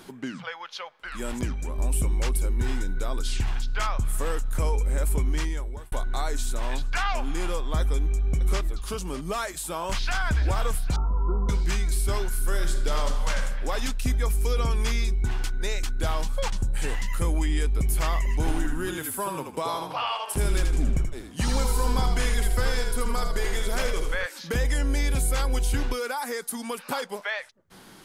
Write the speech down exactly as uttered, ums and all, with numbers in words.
Play with your bitch. Young nigga on some multi-million dollar shit. Fur coat, half a million, worth for ice on. Lit up like a cut the Christmas lights on. Why the f you be so fresh, dawg? Why you keep your foot on these neck, dawg? Cause we at the top, but we really from the bottom. Tell it, you went from my biggest fan to my biggest hater. Begging me to sign with you, but I had too much paper.